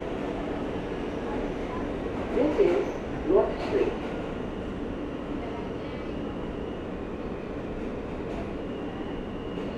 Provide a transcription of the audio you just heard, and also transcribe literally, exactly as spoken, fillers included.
This is York Street.